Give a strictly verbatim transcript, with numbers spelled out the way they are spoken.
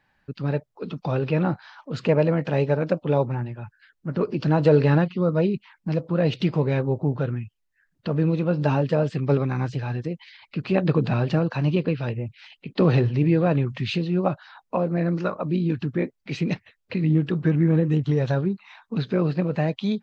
तो तुम्हारे को जो कॉल किया ना, उसके पहले मैं ट्राई कर रहा था पुलाव बनाने का, बट वो इतना जल गया ना कि वो भाई मतलब पूरा स्टिक हो गया है वो कुकर में। तो अभी मुझे बस दाल चावल सिंपल बनाना सिखा देते, क्योंकि यार देखो दाल चावल खाने के कई फायदे हैं। एक तो हेल्दी भी होगा, न्यूट्रिशियस भी होगा। और मैंने मतलब अभी यूट्यूब पे किसी ने यूट्यूब पर भी मैंने देख लिया था अभी, उस पे उसने बताया कि